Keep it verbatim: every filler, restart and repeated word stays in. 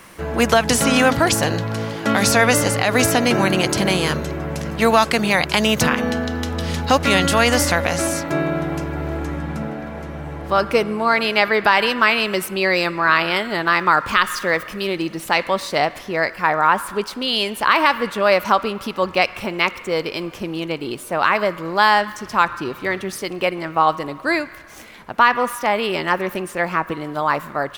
We'd love to see you in person. Our service is every Sunday morning at ten a.m. You're welcome here anytime. Hope you enjoy the service. Well, good morning, everybody. My name is Miriam Ryan, and I'm our pastor of community discipleship here at Kairos, which means I have the joy of helping people get connected in community. So I would love to talk to you if you're interested in getting involved in a group, a Bible study, and other things that are happening in the life of our